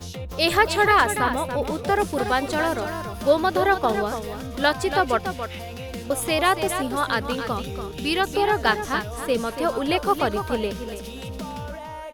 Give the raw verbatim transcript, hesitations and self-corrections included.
ଏହା ଛଡ଼ା ଆସାମ ଓ ଉତ୍ତର ପୂର୍ବାଞ୍ଚଳର ଗୋମଧର କୱର, ଲଚିତ ବଟ ଓ ସେରାତ ସିଂହ ଆଦିଙ୍କ ବୀରତ୍ୱର ଗାଥା ସେ ମଧ୍ୟ ଉଲ୍ଲେଖ କରିଥିଲେ।